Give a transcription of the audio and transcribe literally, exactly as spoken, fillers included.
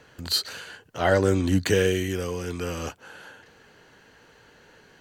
It's Ireland, U K, you know, and uh,